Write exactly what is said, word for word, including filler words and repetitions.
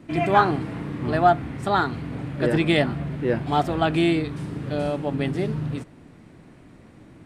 Dituang lewat selang ke jerigen, yeah. Yeah. Masuk lagi ke pom bensin.